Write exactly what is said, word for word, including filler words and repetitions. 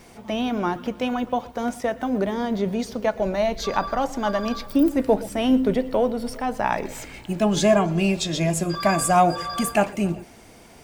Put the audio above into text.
Tema que tem uma importância tão grande, visto que acomete aproximadamente quinze por cento de todos os casais. Então, geralmente, Jéssica, é um casal que está tentando